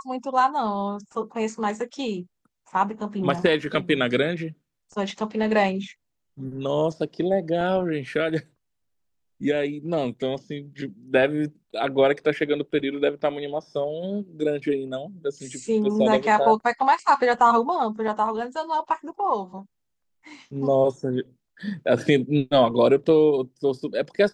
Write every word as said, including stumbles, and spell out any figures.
muito lá, não. Eu só conheço mais aqui, sabe, Mas Campina? você é de Campina Grande? Sou de Campina Grande. Nossa, que legal, gente. Olha. E aí, não, então assim, de- deve. Agora que tá chegando o período, deve estar uma animação grande aí, não? Assim, tipo, o Sim, pessoal daqui deve a estar. pouco vai começar, porque já tá arrumando, porque já tá organizando a parte do povo. Nossa, assim, não, agora eu tô, tô su- É porque